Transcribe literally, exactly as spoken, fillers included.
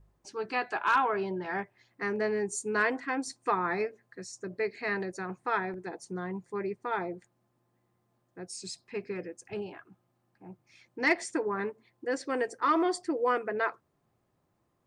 So we'll get the hour in there, and then it's nine times five, because the big hand is on five, that's nine forty-five. Let's just pick it, it's A M Okay. Next one, this one it's almost to one, but not